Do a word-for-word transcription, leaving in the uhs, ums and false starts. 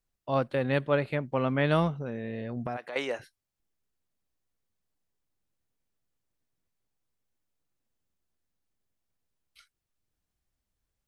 O tener, por ejemplo, por lo menos eh, un paracaídas.